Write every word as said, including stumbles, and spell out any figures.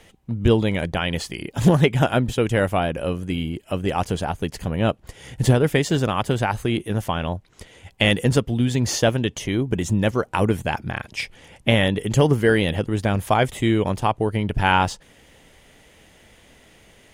building a dynasty. Like, I'm so terrified of the of the Atos athletes coming up. And so Heather faces an Atos athlete in the final and ends up losing seven to two, but is never out of that match. And until the very end, Heather was down five two on top, working to pass.